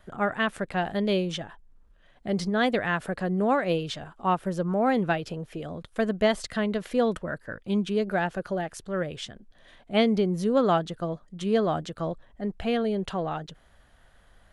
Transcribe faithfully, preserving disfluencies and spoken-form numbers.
are Africa and Asia, and neither Africa nor Asia offers a more inviting field for the best kind of field worker in geographical exploration and in zoological, geological, and paleontological